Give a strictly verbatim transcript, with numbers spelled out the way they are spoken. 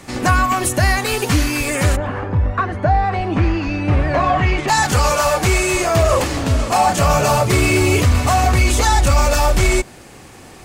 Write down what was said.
Now I'm standing here, I'm standing here. Orisha Jolobi, oh, oh Jolobi.